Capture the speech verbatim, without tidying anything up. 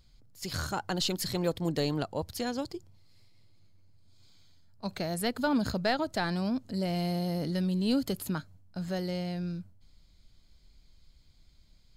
צריכה, אנשים צריכים להיות מודעים לאופציה הזאת? אוקיי, אז זה כבר מחבר אותנו למיניות עצמה. אבל